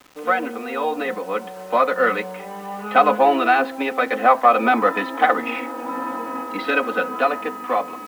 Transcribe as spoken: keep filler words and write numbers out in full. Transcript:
A friend from the old neighborhood, Father Ehrlich, telephoned and asked me if I could help out a member of his parish. He said it was a delicate problem.